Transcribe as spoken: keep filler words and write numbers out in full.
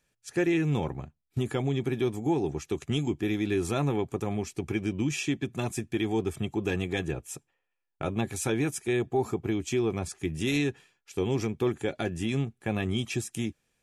Скорее норма. Никому не придет в голову, что книгу перевели заново, потому что предыдущие пятнадцать переводов никуда не годятся. Однако советская эпоха приучила нас к идее, что нужен только один канонический,